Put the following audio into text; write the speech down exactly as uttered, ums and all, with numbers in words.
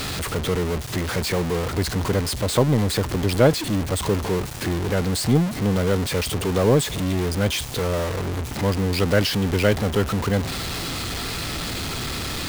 в которой вот ты хотел бы быть конкурентоспособным и всех побеждать, и поскольку ты рядом с ним, ну, наверное, тебе что-то удалось, и, значит, можно уже дальше не бежать на той конкурент.